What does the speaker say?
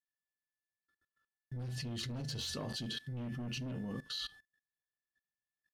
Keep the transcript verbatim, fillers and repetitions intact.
Matthews later started Newbridge Networks.